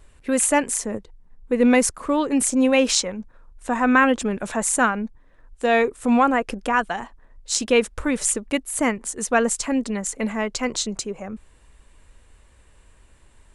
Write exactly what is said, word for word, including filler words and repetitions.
who was censured with the most cruel insinuation for her management of her son, though, from what I could gather, she gave proofs of good sense as well as tenderness in her attention to him.